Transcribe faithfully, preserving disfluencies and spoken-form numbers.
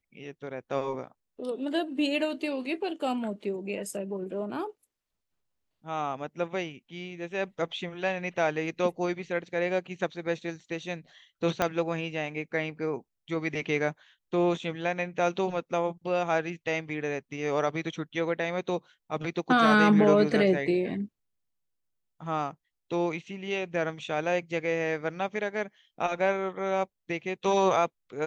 ये तो रहता होगा। तो मतलब भीड़ होती होगी पर कम होती होगी, ऐसा बोल रहे हो ना आप? हाँ मतलब वही कि जैसे अब अब शिमला नैनीताल है, ये तो कोई भी सर्च करेगा कि सबसे बेस्ट हिल स्टेशन, तो सब लोग वहीं जाएंगे कहीं को, जो भी देखेगा। तो शिमला नैनीताल तो मतलब अब हर ही टाइम भीड़ रहती है, और अभी तो छुट्टियों का टाइम है, तो अभी तो कुछ ज्यादा ही हाँ भीड़ होगी बहुत उधर साइड। रहती है। हाँ, तो इसीलिए धर्मशाला एक जगह है, वरना फिर अगर अगर आप देखें तो आप